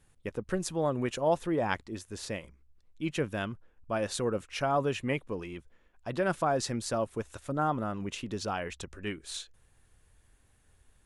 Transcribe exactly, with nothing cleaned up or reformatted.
Yet the principle on which all three act is the same. Each of them, by a sort of childish make-believe, identifies himself with the phenomenon which he desires to produce.